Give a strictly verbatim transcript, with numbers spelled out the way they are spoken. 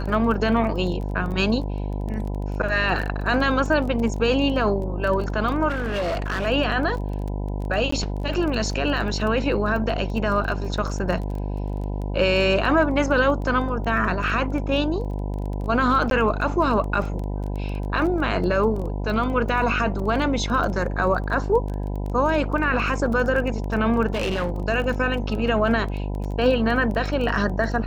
التنمر ده نوعه ايه، فاهماني؟ فانا مثلا بالنسبه لي لو لو التنمر عليا انا باي شكل من الاشكال، لا مش هوافق وهبدا اكيد هوقف الشخص ده. اما بالنسبه لو التنمر ده على حد تاني وانا هقدر اوقفه هوقفه. اما لو التنمر ده على حد وانا مش هقدر اوقفه فهو هيكون على حسب بقى درجه التنمر ده ايه. لو درجه فعلا كبيره وانا يستاهل ان انا اتدخل، لا هتدخل